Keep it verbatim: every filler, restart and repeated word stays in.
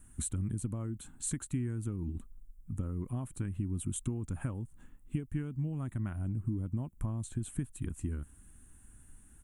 Kingston is about sixty years old, though after he was restored to health, he appeared more like a man who had not passed his fiftieth year.